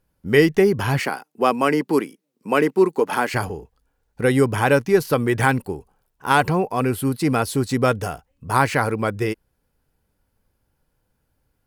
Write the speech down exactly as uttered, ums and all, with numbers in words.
मेइतेई भाषा वा मणिपुरी मणिपुरको भाषा हो र यो भारतीय संविधानको आठौँ अनुसूचीमा सूचीबद्ध भाषाहरूमध्ये